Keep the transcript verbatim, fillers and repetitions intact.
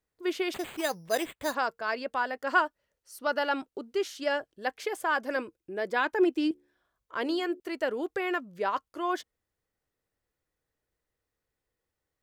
विशेषस्य वरिष्ठः कार्यपालकः स्वदलम् उद्दिश्य लक्ष्यसाधनं न जातमिति अनियन्त्रितरूपेण व्याक्रोश